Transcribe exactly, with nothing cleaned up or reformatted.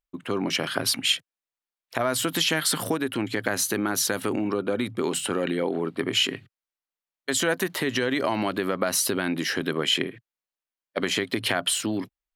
دکتر مشخص میشه. توسط شخص خودتون که قصد مصرف اون رو دارید به استرالیا آورده بشه. به صورت تجاری آماده و بسته‌بندی شده باشه و به شکل کپسول